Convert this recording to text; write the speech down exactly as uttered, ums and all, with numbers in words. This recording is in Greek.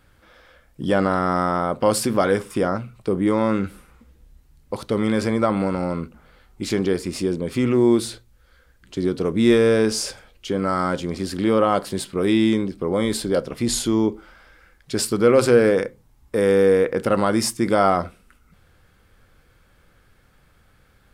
για να πάω στη Βαλένθια, το οποίο οκτώ μήνες δεν ήταν μόνο είχαν και θυσίες με φίλους και ιδιοτροπίες και να κοιμηθείς γλύωρα, ξυπνήσεις πρωί, τις προπονήσεις σου, διατροφή σου και στο τέλος ε, ε, ε, τραυματίστηκα